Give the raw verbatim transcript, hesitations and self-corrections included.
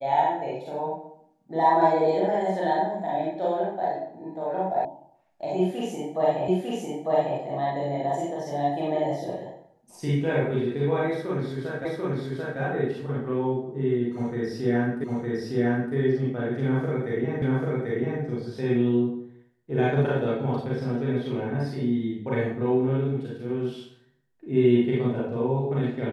Ya, de hecho, la mayoría de los venezolanos están en todos los países, en todos los países. Es difícil, pues, es difícil, pues, este, mantener la situación aquí en Venezuela. Sí, claro, pues yo tengo varios conocidos acá, conocidos acá. De hecho, por ejemplo, eh, como te decía antes, como te decía antes, mi padre tiene una ferretería, tiene una ferretería, entonces él, él ha contratado como más personas venezolanas y, por ejemplo, uno de los muchachos eh, que contrató con el que